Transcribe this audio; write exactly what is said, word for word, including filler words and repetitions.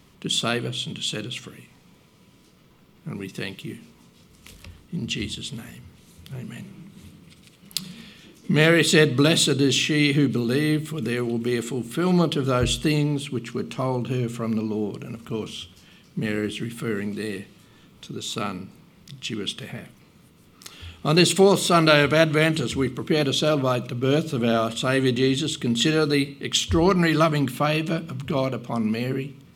to save us and to set us free. And we thank you. In Jesus' name, amen. Mary said, "Blessed is she who believed, for there will be a fulfilment of those things which were told her from the Lord." And of course, Mary is referring there to the son that she was to have. On this fourth Sunday of Advent, as we prepare to celebrate the birth of our Saviour Jesus, consider the extraordinary loving favour of God upon Mary